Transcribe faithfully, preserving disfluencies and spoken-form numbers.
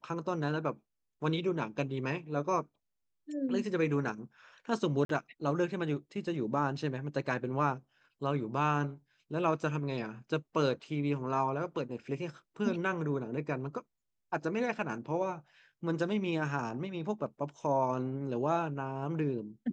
ข้างต้นนั้นแล้วแบบวันนี้ดูหนังกันดีไหมแล้วก็อืมเลือกที่จะไปดูหนังถ้าสมมุติอะเราเลือกที่มันอยู่ที่จะอยู่บ้านใช่ไหมมันจะกลายเป็นว่าเราอยู่บ้านแล้วเราจะทำไงอะจะเปิดทีวีของเราแล้วก็เปิด Netflix ให้เพื่อนนั่งดูหนังด้วยกันมันก็อาจจะไม่ได้ขนาดนั้นเพราะว่ามันจะไม่มีอาหารไม่มีพวกแบบป๊อปคอร์นหรือว่าน้ำดื่ม